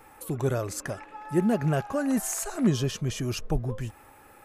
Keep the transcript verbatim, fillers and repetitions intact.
Góralska. Jednak na koniec sami żeśmy się już pogubili.